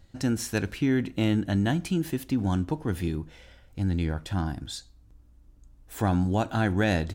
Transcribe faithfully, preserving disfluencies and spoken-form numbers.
sentence that appeared in a nineteen fifty-one book review in the New York Times. From what I read,